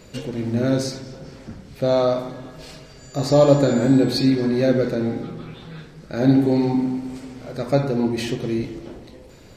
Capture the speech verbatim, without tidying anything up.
يذكر الناس فأصالة عن نفسي ونيابة عنكم أتقدم بالشكر